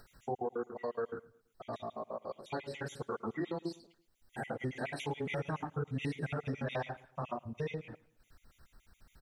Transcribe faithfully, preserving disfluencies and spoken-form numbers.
for our uh, flight test for our wheels. Uh, the actual measure for the uh, um, data.